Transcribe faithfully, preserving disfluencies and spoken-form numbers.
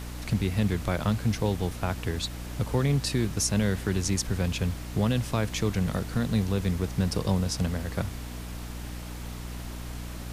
can be hindered by uncontrollable factors. According to the Center for Disease Prevention, one in five children are currently living with mental illness in America.